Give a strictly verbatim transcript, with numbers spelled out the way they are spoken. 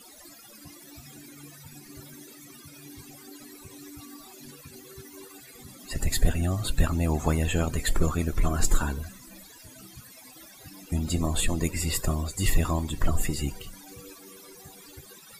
Cette expérience permet aux voyageurs d'explorer le plan astral, une dimension d'existence différente du plan physique.